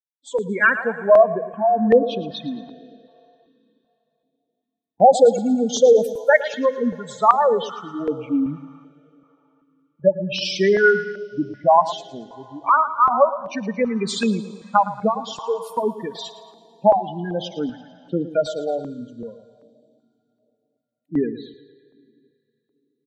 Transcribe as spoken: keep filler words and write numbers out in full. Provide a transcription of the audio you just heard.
So the act of love that Paul mentions here. Paul says, we were so affectionately desirous towards you that we shared the gospel with you. I, I hope that you're beginning to see how gospel-focused Paul's ministry to the Thessalonians were. Is.